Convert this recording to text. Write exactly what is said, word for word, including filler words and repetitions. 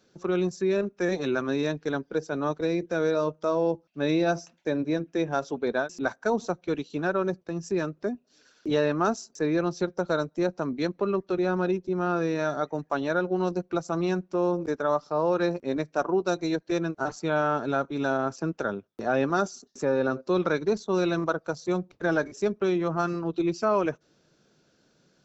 sufrió el incidente en la medida en que la empresa no acredita haber adoptado medidas tendientes a superar las causas que originaron este incidente. Y además se dieron ciertas garantías también por la autoridad marítima de acompañar algunos desplazamientos de trabajadores en esta ruta que ellos tienen hacia la pila central. Además se adelantó el regreso de la embarcación que era la que siempre ellos han utilizado,